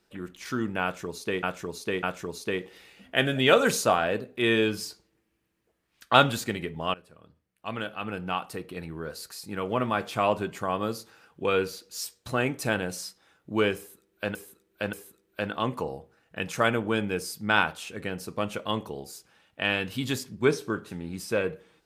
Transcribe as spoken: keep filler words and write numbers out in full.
your true natural state, natural state, natural state. And then the other side is, I'm just going to get monotone. I'm going to, I'm going to not take any risks. You know, one of my childhood traumas was playing tennis with an, an, an uncle and trying to win this match against a bunch of uncles. And he just whispered to me, he said,